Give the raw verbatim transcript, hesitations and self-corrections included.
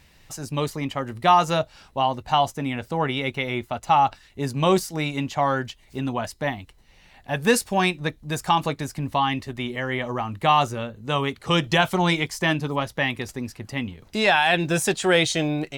is mostly in charge of Gaza, while the Palestinian Authority, aka Fatah, is mostly in charge in the West Bank. At this point, the, this conflict is confined to the area around Gaza, though it could definitely extend to the West Bank as things continue. Yeah, and the situation